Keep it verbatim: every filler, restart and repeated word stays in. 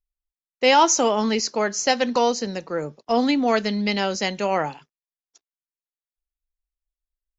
They also only scored seven goals in the group, only more than Minnows Andorra.